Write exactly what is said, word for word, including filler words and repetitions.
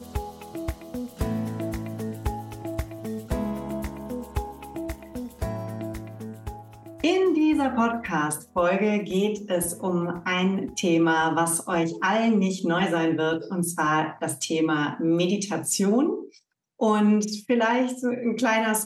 In dieser Podcast-Folge geht es um ein Thema, was euch allen nicht neu sein wird, und zwar das Thema Meditation. Und vielleicht so ein kleiner